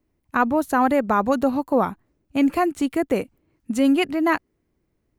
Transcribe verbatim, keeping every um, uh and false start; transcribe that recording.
ᱟᱵᱚ ᱥᱟᱶᱨᱮ ᱵᱟᱵᱚ ᱫᱚᱦᱚ ᱠᱚᱣᱟ, ᱮᱱᱠᱷᱟᱱ ᱪᱤᱠᱟᱹᱛᱮ ᱡᱮᱜᱮᱛ ᱨᱮᱱᱟᱜ